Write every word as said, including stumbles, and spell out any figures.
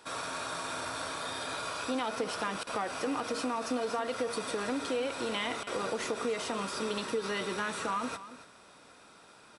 Yine ateşten çıkarttım. Ateşin altında özellikle tutuyorum ki yine o şoku yaşamasın. bin iki yüz dereceden şu an